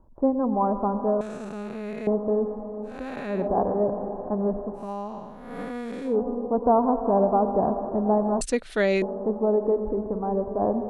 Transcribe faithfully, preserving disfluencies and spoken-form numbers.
Say no more, Sancho. It is to better it, and risk the fall. What thou hast said about death in thy rustic phrase is what a good preacher might have said.